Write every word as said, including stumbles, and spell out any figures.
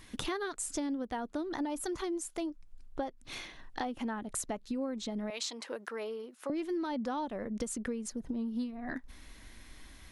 I cannot stand without them, and I sometimes think, but I cannot expect your generation to agree, for even my daughter disagrees with me here.